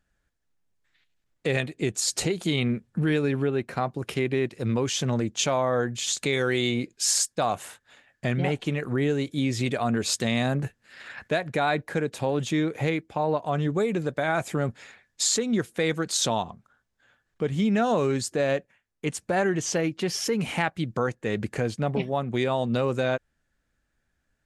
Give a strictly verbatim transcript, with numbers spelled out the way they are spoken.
And it's taking really, really complicated, emotionally charged, scary stuff and yeah. making it really easy to understand. That guide could have told you, hey, Paula, on your way to the bathroom, sing your favorite song. But he knows that it's better to say, just sing happy birthday, because number yeah. one, we all know that.